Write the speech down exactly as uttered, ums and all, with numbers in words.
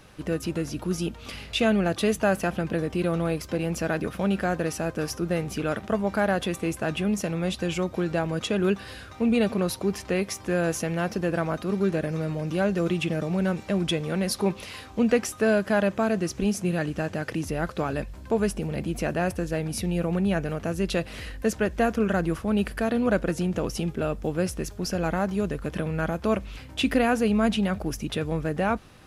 de zi cu zi. Și anul acesta se află în pregătire o nouă experiență radiofonică adresată studenților. Provocarea acestei stagiuni se numește Jocul de Amăcelul, un binecunoscut text semnat de dramaturgul de renume mondial de origine română Eugen Ionescu, un text care pare desprins din realitatea crizei actuale. Povestim în ediția de astăzi a emisiunii România de Nota zece despre teatrul radiofonic care nu reprezintă o simplă poveste spusă la radio de către un narator, ci creează imagini acustice. Vom vedea